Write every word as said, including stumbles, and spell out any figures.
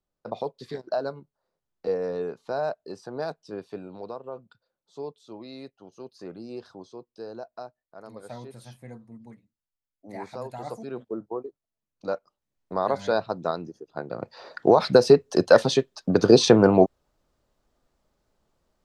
بحط فيها القلم. آه، فسمعت في المدرج صوت سويت وصوت صريخ وصوت آه، لأ أنا ما وصوت غشيتش، صفير البلبلي. ده حد وصوت تعرفه؟ صفير البلبلي. لا، ما اعرفش اي تمام. حد عندي في الحاجة. واحدة ست اتقفشت بتغش من الموبايل.